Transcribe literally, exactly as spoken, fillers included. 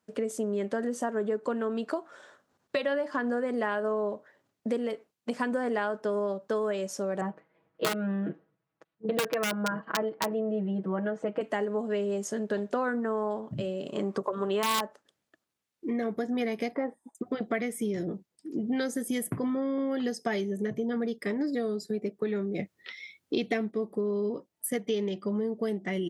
crecimiento, al desarrollo económico, pero dejando de lado, de, dejando de lado todo, todo eso, ¿verdad? Um, de lo que va más al, al individuo. No sé qué tal vos ves eso en tu entorno, eh, en tu comunidad. No, pues mira que acá es muy parecido. No sé si es como los países latinoamericanos, yo soy de Colombia y tampoco se tiene como en cuenta el,